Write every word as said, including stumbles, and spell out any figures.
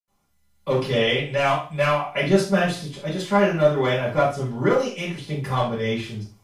Okay, now now I just managed to I just tried it another way, and I've got some really interesting combinations